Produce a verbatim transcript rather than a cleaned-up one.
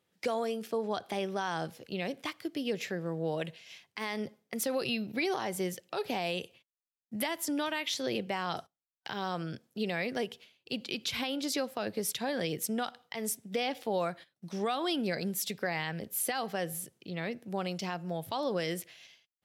going for what they love, you know, that could be your true reward. And and so what you realize is, okay, that's not actually about, um, you know, like it, it changes your focus totally. It's not, and therefore growing your Instagram itself as, you know, wanting to have more followers,